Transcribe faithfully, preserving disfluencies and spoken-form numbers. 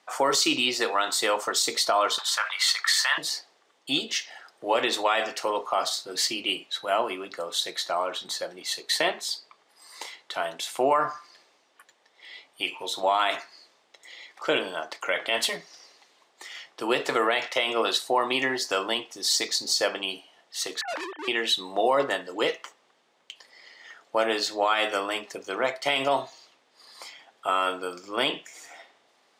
four C Ds that were on sale for six dollars and seventy-six cents each. What is why the total cost of those C Ds? Well, we would go six dollars and seventy-six cents times four equals y. Clearly not the correct answer. The width of a rectangle is four meters. The length is six and seventy-six meters more than the width. What is y the length of the rectangle? Uh, the length